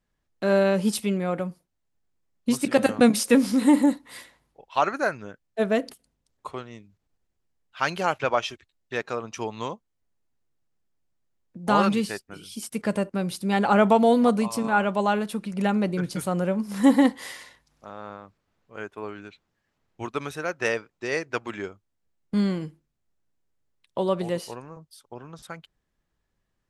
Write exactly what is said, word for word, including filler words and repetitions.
Ee, hiç bilmiyorum. Hiç Nasıl dikkat bilmiyorum. etmemiştim. Harbiden mi? Evet. Konin. Hangi harfle başlıyor plakaların çoğunluğu? Daha Ona da önce mı dikkat hiç, etmedin? hiç dikkat etmemiştim. Yani arabam olmadığı için ve Aa. arabalarla çok ilgilenmediğim için sanırım. Aa, evet olabilir. Burada mesela D, D, W. Hmm, Or olabilir. oranın, oranın sanki